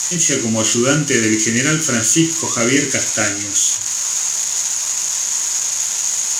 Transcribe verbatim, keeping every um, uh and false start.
como ayudante del general Francisco Javier Castaños.